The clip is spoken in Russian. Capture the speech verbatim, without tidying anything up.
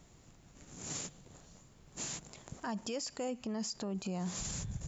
одесская киностудия